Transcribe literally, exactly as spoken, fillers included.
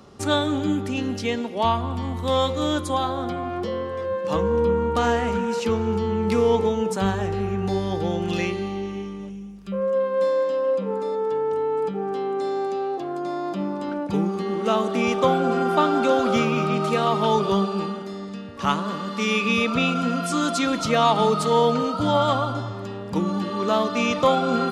曾听见黄河转，澎湃汹涌在梦里。古老的东方有一条龙，它的名字就叫中国。古老的东